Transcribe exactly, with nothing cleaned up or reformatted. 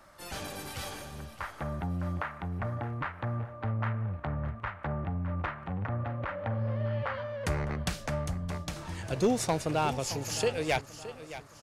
Het doel van vandaag was... Ja,